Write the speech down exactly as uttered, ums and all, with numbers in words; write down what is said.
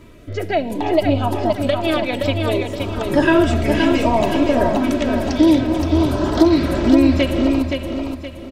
Chicken. Let me have some. Let me have your chicken. Girl, you can have it all.